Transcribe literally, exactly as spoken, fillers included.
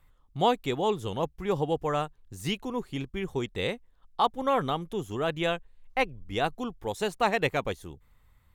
মই কেৱল জনপ্ৰিয় হ'ব পৰা যিকোনো শিল্পীৰ সৈতে আপোনাৰ নামটো জোৰা দিয়াৰ এক ব্যাকুল প্ৰচেষ্টাহে দেখা পাইছোঁ।